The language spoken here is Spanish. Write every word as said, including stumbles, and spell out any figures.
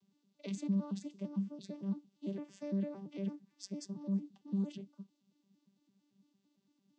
Ese nuevo sistema funcionó y el orfebre banquero se hizo muy, muy rico.